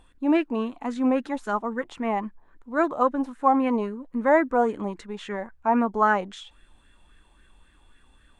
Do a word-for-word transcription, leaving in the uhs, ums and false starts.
You make me, as you make yourself, a rich man. The world opens before me anew, and very brilliantly, to be sure. I am obliged.